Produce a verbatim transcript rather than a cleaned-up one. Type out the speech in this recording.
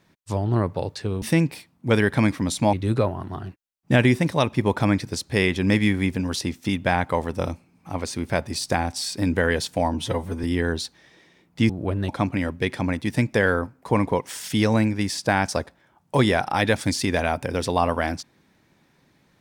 vulnerable to. I think whether you're coming from a small... You do go online. Now, do you think a lot of people coming to this page, and maybe you've even received feedback over the... Obviously, we've had these stats in various forms over the years. Do you, when they company or a big company, do you think they're, quote unquote, feeling these stats? Like, oh yeah, I definitely see that out there. There's a lot of rants.